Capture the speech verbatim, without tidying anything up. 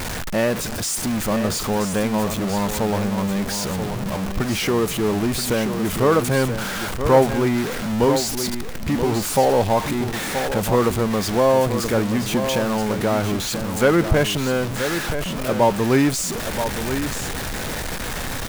at Steve underscore Dangle if you want to follow him on X. So I'm pretty sure if you're a Leafs fan, you've heard of him. Probably most people who follow hockey have heard of him as well. He's got a YouTube channel, a guy who's very passionate about the Leafs.